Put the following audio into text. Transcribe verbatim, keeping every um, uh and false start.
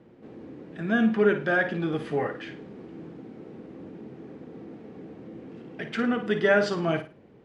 and then put it back into the forge. I turn up the gas on my